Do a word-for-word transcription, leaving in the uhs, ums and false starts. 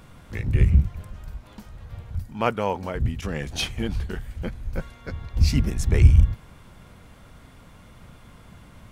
being gay. My dog might be transgender. She been spayed.